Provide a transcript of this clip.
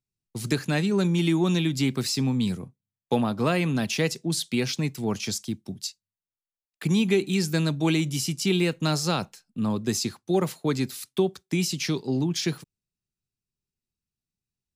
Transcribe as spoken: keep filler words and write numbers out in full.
Вдохновила миллионы людей по всему миру, помогла им начать успешный творческий путь. Книга издана более десяти лет назад, но до сих пор входит в топ тысячу лучших